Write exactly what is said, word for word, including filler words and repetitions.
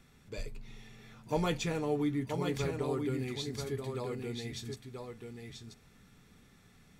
bag. On my channel, we do twenty-five dollar donations, fifty dollar donations, fifty dollar donations.